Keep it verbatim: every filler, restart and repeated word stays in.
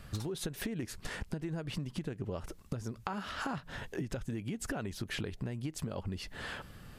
Also, wo ist denn Felix? Na, den habe ich in die Kita gebracht. Da ich so, aha, ich dachte, dir geht's gar nicht so schlecht. Nein, geht's mir auch nicht.